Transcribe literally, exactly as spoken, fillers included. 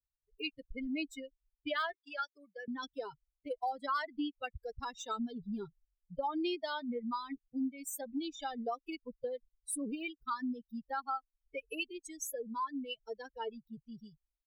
It फिल्में च प्यार किया तो डरना क्या ते औजार दी पटकथा शामल हियां। दौनें दा निर्माण उंदे सभनें शा लौह्के पुत्तर सुहेल खान ने कीता हा ते एह्दे च सलमान ने अदाकारी कीती ही।